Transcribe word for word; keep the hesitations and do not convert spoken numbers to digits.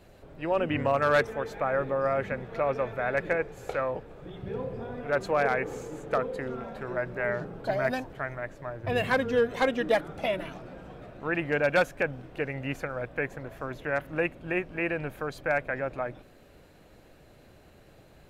You want to be monitored for spiral barrage and claws of Valakut, so that's why I stuck to, to red there okay, to max, then, try and maximize it. And then how did your how did your deck pan out? Really good. I just kept getting decent red picks in the first draft. Late late late in the first pack, I got like